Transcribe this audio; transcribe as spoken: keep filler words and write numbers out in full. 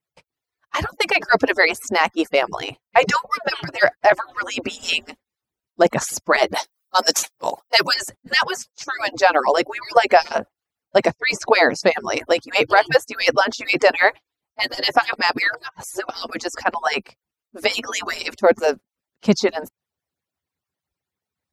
I don't think I grew up in a very snacky family. I don't remember there ever really being like a spread on the table. It was, that was true in general. Like we were like a, like a three squares family. Like you ate breakfast, you ate lunch, you ate dinner. And then if I got mad, we were so I would just kind of like vaguely wave towards the kitchen and